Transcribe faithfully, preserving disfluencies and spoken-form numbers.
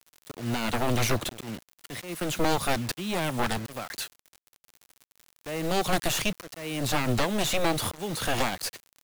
om nader onderzoek te doen. Gegevens mogen drie jaar worden bewaard. Bij een mogelijke schietpartij in Zaandam is iemand gewond geraakt.